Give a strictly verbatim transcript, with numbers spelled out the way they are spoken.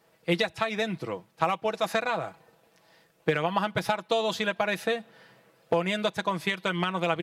Ella está ahí dentro, está la puerta cerrada. Pero vamos a empezar todos, si le parece, poniendo este concierto en manos de la Virgen.